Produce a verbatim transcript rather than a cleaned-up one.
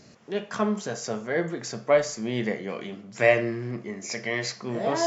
that comes as a very big surprise to me that you're in band in secondary school because